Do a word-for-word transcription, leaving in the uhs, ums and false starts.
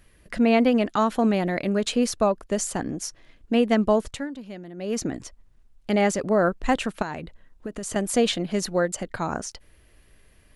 commanding and awful manner in which he spoke this sentence made them both turn to him in amazement, and as it were petrified with the sensation his words had caused.